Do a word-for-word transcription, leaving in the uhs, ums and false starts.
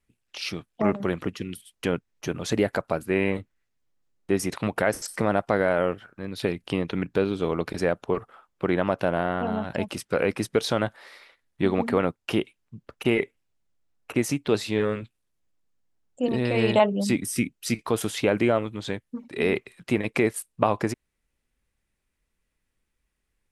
Yo, por, por Claro. ejemplo, yo, no- yo, yo no sería capaz de, de decir como cada vez que me van a pagar, eh, no sé, quinientos mil pesos o lo que sea por, por ir a matar Por a matar. X, pe- X persona. Yo como que, Ujú. bueno, ¿qué, qué, qué situación Tiene que vivir eh, alguien. sí, sí, psicosocial, digamos, no sé, Ujú. eh, tiene que, bajo qué